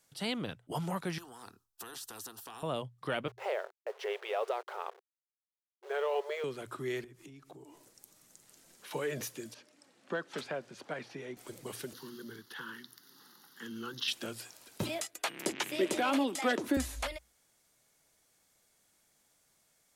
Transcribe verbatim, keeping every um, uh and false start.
Entertainment. What more could you want? First doesn't follow. Grab a pair at J B L dot com. Not all meals are created equal. For instance, breakfast has the spicy egg McMuffin for a limited time, and lunch doesn't. McDonald's breakfast